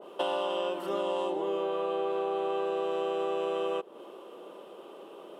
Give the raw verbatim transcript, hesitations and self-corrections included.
of the world.